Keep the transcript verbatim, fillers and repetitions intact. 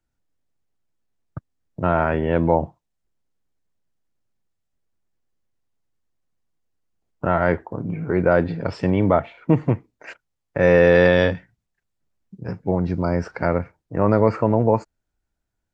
Aí é bom. Ai, de verdade, assina embaixo. É, é bom demais, cara. É um negócio que eu não gosto.